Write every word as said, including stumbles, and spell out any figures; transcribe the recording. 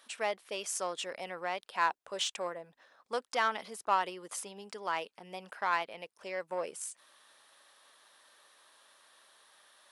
red-faced soldier in a red cap pushed toward him, looked down at his body with seeming delight, and then cried in a clear voice,